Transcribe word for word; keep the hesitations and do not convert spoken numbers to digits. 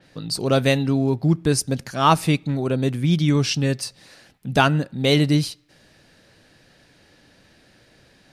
Oder wenn du gut bist mit Grafiken oder mit Videoschnitt, dann melde dich.